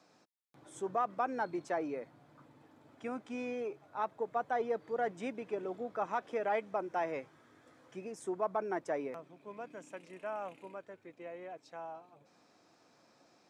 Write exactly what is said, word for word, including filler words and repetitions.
सुबह बनना भी चाहिए, क्योंकि आपको पता ही है पूरा जीबी के लोगों का हक है, राइट बनता है कि सुबह बनना चाहिए। हुकूमत संजीदा हुकूमत है, पी टी आई अच्छा